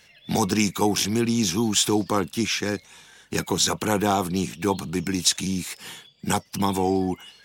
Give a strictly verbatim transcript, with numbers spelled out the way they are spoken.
Modrý kouř milízů stoupal tiše, jako za pradávných dob biblických, nad tmavou,